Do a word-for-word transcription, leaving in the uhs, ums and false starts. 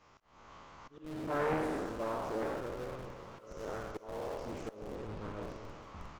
Jedenfalls war zu erkennen, dass er ein blaues T-Shirt hat.